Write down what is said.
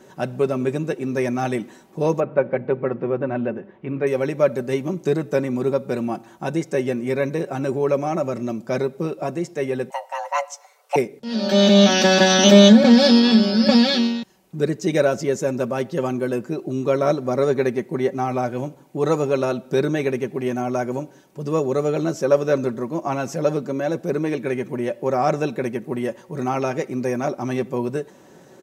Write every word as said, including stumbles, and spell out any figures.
அற்புதம் மிகுந்த இன்றைய நாளில் கோபத்தை கட்டுப்படுத்துவது நல்லது. இன்றைய வழிபாட்டு தெய்வம் திருத்தணி முருகப்பெருமான். அதிர்ஷ்ட எண் இரண்டு, அனுகூலமான வர்ணம் கருப்பு, அதிர்ஷ்ட எழுத்து விருச்சிக ராசியை சேர்ந்த பாக்கியவான்களுக்கு உங்களால் வரவு கிடைக்கக்கூடிய நாளாகவும் உறவுகளால் பெருமை கிடைக்கக்கூடிய நாளாகவும், பொதுவாக உறவுகள்னால் செலவு தான் இருந்துகிட்டு இருக்கும், ஆனால் செலவுக்கு மேலே பெருமைகள் கிடைக்கக்கூடிய ஒரு ஆறுதல் கிடைக்கக்கூடிய ஒரு நாளாக இன்றைய நாள் அமையப்போகுது.